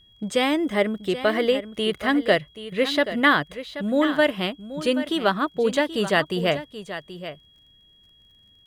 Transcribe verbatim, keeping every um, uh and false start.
जैन धर्म के पहले तीर्थंकर ऋषभनाथ मूलवर हैं जिनकी वहाँ पूजा की जाती है।